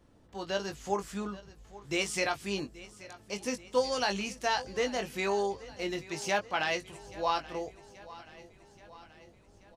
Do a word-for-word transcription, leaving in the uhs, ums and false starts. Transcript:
poder de Force Fuel de Serafín. Esta es toda la lista de nerfeo en especial para estos cuatro